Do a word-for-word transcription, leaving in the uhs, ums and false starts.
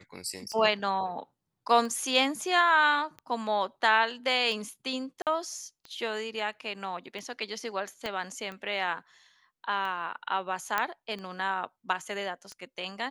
conciencia? Bueno, conciencia como tal de instintos, yo diría que no. Yo pienso que ellos igual se van siempre a, a, a basar en una base de datos que tengan